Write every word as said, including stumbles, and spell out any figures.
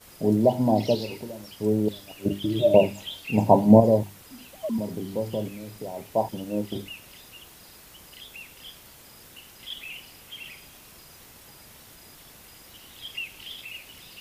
واللحمة اعتبر كلها مشوية، مقلية، محمرة، محمر بالبصل ماشي، على الفحم ماشي.